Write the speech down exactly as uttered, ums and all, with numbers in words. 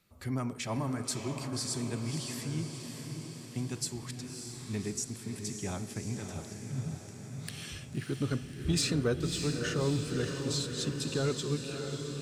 Können wir, schauen wir mal zurück, was sich so in der Milchvieh-Rinderzucht in den letzten fünfzig Jahren verändert hat. Ich würde noch ein bisschen weiter zurückschauen, vielleicht bis siebzig Jahre zurück.